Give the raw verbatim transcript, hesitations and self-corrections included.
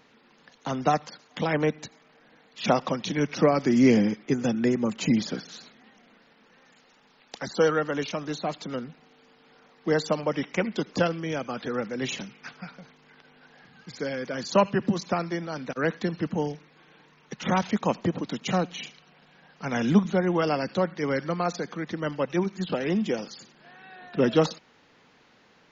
And that climate shall continue throughout the year in the name of Jesus. I saw a revelation this afternoon where somebody came to tell me about a revelation. He said, I saw people standing and directing people, a traffic of people to church. And I looked very well and I thought they were normal security men, but they, these were angels. They were just